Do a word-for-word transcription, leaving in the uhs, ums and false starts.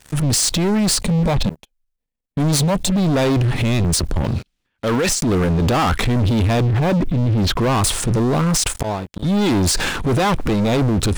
of a mysterious combatant who was not to be laid hands upon, a wrestler in the dark whom he had had in his grasp for the last five years without being able to